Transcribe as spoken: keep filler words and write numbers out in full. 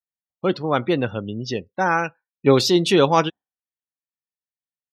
会突然变得很明显。大家有兴趣的话就